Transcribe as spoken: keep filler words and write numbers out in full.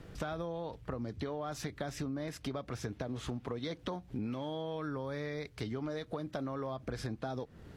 El Estado prometió hace casi un mes que iba a presentarnos un proyecto, no lo he, que yo me dé cuenta, no lo ha presentado.